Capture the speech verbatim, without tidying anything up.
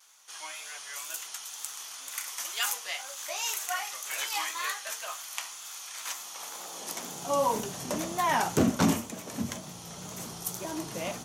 Point right here on this one. Y'all move back. Big right here, huh? Let's go. Oh, no. Y'all move back.